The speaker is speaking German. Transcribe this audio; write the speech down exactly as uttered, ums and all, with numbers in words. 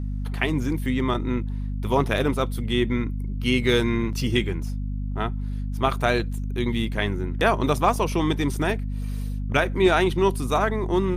keinen Sinn für jemanden, Davante Adams abzugeben gegen T. Higgins. Ja? Das macht halt irgendwie keinen Sinn. Ja, und das war's auch schon mit dem Snack. Bleibt mir eigentlich nur noch zu sagen und